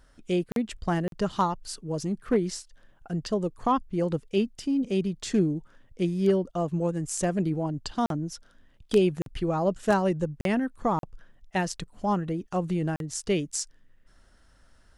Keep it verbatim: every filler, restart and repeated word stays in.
Acreage planted to hops was increased until the crop yield of eighteen eighty-two, a yield of more than seventy-one tons, gave the Puyallup Valley the banner crop as to quantity of the United States.